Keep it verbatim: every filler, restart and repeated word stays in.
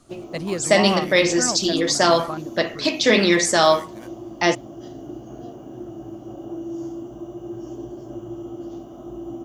sending the phrases to yourself, but picturing yourself as